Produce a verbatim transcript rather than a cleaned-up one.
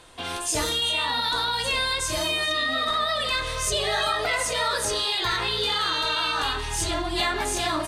小小呀，绣起来呀，绣呀绣起来呀，绣呀嘛绣。